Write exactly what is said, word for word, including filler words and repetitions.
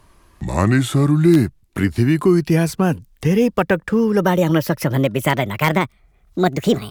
मानिसहरूले पृथ्वीको इतिहासमा धेरै पटक ठूलो बाढी आउन सक्छ भन्ने विचारलाई नकार्दा म दुखी भएँ।